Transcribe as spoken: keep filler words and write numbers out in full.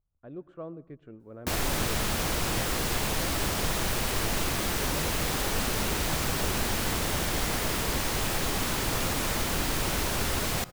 I looked around the kitchen when I'm...